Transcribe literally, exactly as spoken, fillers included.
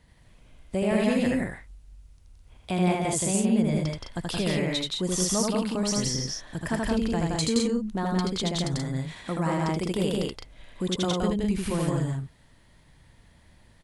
They are here. And at the same minute, a carriage with smoking horses, accompanied by two mounted gentlemen, arrived at the gate, which opened before them.